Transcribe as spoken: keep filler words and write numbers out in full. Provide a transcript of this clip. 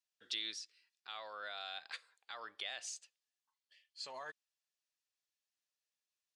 introduce our uh, our guest. So our